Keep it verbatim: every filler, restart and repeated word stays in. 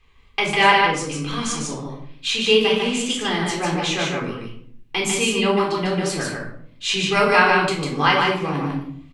As that was impossible, she gave a hasty glance around the shrubbery, and seeing no one to notice her, she broke out into a lively run.